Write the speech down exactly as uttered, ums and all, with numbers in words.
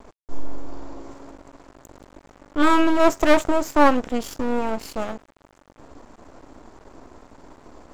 Ну, у меня страшный сон приснился.